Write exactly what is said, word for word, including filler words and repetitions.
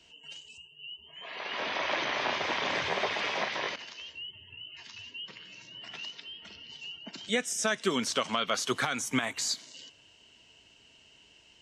Jetzt zeig du uns doch mal, was du kannst, Max.